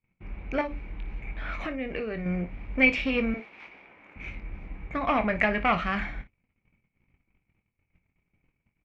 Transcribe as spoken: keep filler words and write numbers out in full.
แล้วคนอื่นๆในทีมต้องออกเหมือนกันหรือเปล่าคะ